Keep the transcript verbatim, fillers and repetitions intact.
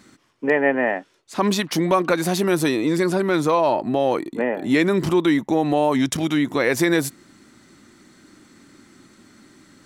네네네. 삼십 중반까지 사시면서 인생 살면서 뭐 네. 예능 프로도 있고 뭐 유튜브도 있고 에스엔에스